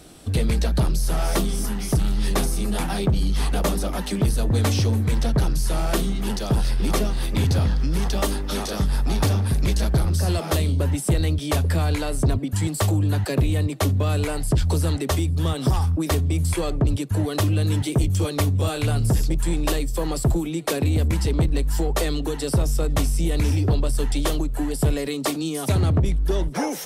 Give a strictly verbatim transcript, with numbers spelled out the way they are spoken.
Minta kamsai sina I D na banza akiuliza we mshow minta kamsai nita nita nita nita nita nita nita kamsai color blind but this yana ngia colors na between school na career ni kubalance cause I'm the big man with a big swag ningekuwa ndula ningeitwa New Balance between life ama school career bitch I made like four M goja sasa this year niliomba sauti yangu ikuwe salary engineer sana big dog